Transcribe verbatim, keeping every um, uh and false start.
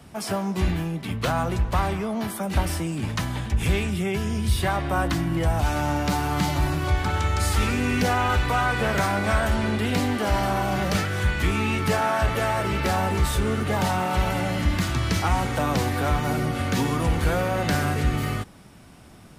Sembunyi di balik payung fantasi. Hey hey, siapa dia? Siapa gerangan dinda? Bidadari dari surga, ataukah burung kenari?